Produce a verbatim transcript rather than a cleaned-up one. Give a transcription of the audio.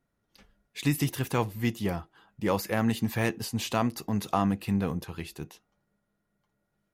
Schließlich trifft er auf Vidya, die aus ärmlichen Verhältnissen stammt und arme Kinder unterrichtet.